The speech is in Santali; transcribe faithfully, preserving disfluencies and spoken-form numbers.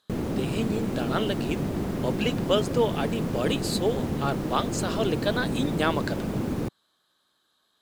ᱛᱮᱦᱮᱧ ᱤᱧ ᱫᱟᱬᱟᱱ ᱞᱟᱹᱜᱤᱫ ᱯᱟᱵᱽᱞᱤᱠ ᱵᱟᱥ ᱫᱚ ᱟᱹᱰᱤ ᱵᱟᱹᱲᱤᱡ ᱥᱚ ᱟᱨ ᱵᱟᱝ ᱥᱟᱦᱟᱣ ᱞᱮᱠᱟᱱᱟᱜ ᱤᱧ ᱧᱟᱢ ᱟᱠᱟᱫᱟ ᱾